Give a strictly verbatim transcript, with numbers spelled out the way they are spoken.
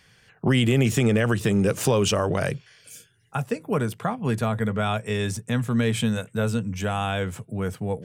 read anything and everything that flows our way. I think what it's probably talking about is information that doesn't jive with what